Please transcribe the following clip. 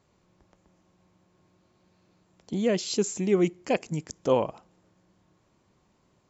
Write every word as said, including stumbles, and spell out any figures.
я счастливый как никто